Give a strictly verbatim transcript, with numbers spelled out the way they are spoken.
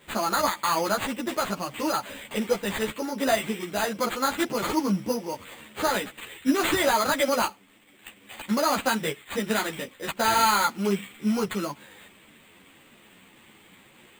Sabanaba, ahora sí que te pasa factura. Entonces es como que la dificultad del personaje pues sube un poco, ¿sabes? Y no sé, la verdad que mola. Mola bastante, sinceramente. Está muy, muy chulo.